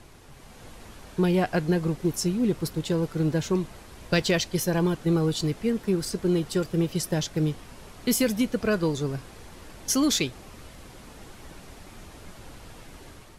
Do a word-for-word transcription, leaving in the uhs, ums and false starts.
Моя одногруппница Юля постучала карандашом по чашке с ароматной молочной пенкой, усыпанной тертыми фисташками, и сердито продолжила. «Слушай».